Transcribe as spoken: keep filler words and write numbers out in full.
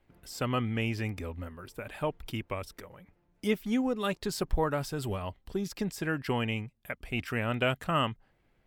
some amazing guild members that help keep us going. If you would like to support us as well, please consider joining at patreon dot com